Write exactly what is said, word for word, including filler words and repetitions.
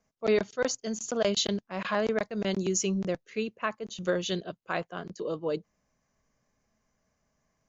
For your first installation, I highly recommend using their pre-packaged version of Python to avoid